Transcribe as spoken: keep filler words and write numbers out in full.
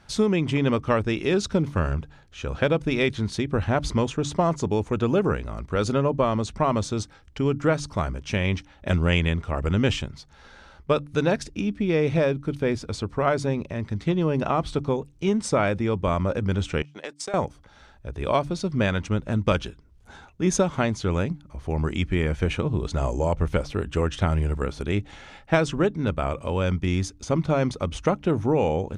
Assuming Gina McCarthy is confirmed, she'll head up the agency perhaps most responsible for delivering on President Obama's promises to address climate change and rein in carbon emissions. But the next E P A head could face a surprising and continuing obstacle inside the Obama administration itself, at the Office of Management and Budget. Lisa Heinzerling, a former E P A official who is now a law professor at Georgetown University, has written about O M B's sometimes obstructive role in